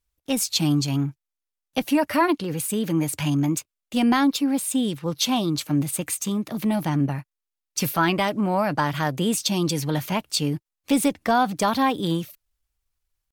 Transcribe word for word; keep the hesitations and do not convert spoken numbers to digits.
is changing. If you're currently receiving this payment, the amount you receive will change from the sixteenth of November. To find out more about how these changes will affect you, visit gov dot I E